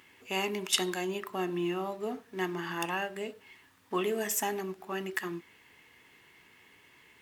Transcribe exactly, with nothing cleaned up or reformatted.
yaani mchanganyiko wa mihogo na maharage, huliwa sana mkoani Kamboni.